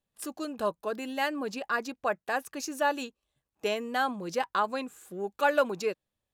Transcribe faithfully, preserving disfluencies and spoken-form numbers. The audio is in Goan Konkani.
चुकून धक्को दिल्ल्यान म्हजी आजी पडटाच कशी जाली तेन्ना म्हजे आवयन फोग काडलो म्हजेर.